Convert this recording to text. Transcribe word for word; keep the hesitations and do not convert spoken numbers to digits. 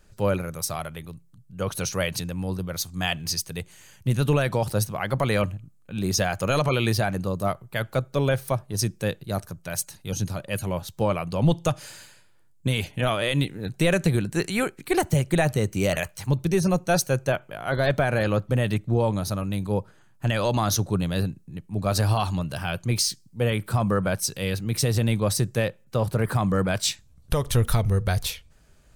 spoilerita saada niin kuin Doctor Strange in the Multiverse of Madnessista, niin niitä tulee kohta sitten aika paljon lisää, todella paljon lisää, niin tuota, käy katsomaan leffa ja sitten jatka tästä, jos nyt et halua spoilantua, mutta niin, no, en, tiedätte kyllä, te, ju, kyllä, te, kyllä te tiedätte, mutta piti sanoa tästä, että aika epäreilu, että Benedict Wong on sanonut niin kuin hänen oman sukunimen mukaan se hahmon tähän, että miksi Benedict Cumberbatch ei, miksei se niin kuin ole sitten tohtori Cumberbatch? doctor Cumberbatch.